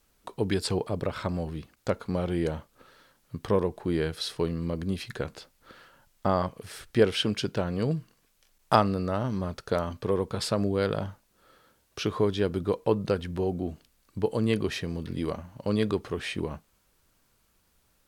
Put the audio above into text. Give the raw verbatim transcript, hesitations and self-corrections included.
obiecał Abrahamowi. Tak Maryja prorokuje w swoim Magnificat. A w pierwszym czytaniu Anna, matka proroka Samuela, przychodzi, aby go oddać Bogu, bo o niego się modliła, o niego prosiła.